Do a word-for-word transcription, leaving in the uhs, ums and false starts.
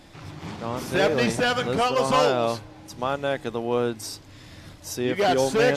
Don seventy-seven Colors Ohio. It's my neck of the woods. See you if got the old six. Man